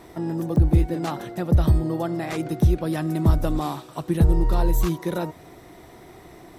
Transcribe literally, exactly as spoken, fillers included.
නුඹගේ වේදනා නැවත හමු නොවන්න ඇයිද කීප යන්නේ මදමා අපි රැඳුණු කාලේ සිහි කරද්දී